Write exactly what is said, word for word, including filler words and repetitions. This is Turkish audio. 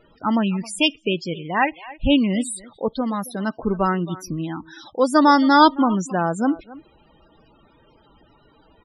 Ama yüksek beceriler henüz otomasyona kurban gitmiyor. O zaman ne yapmamız lazım?